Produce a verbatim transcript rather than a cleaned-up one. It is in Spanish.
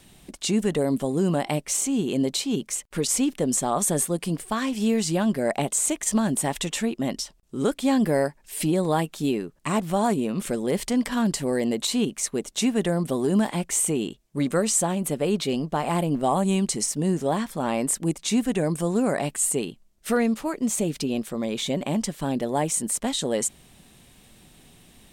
Juvederm Voluma X C in the cheeks perceived themselves as looking five years younger at six months after treatment. Look younger, feel like you. Add volume for lift and contour in the cheeks with Juvederm Voluma X C. Reverse signs of aging by adding volume to smooth laugh lines with Juvederm Volure X C. For important safety information and to find a licensed specialist,